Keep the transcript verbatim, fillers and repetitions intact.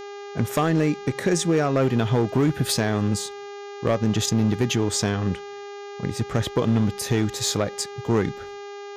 And finally, because we are loading a whole group of sounds rather than just an individual sound, we need to press button number two to select group.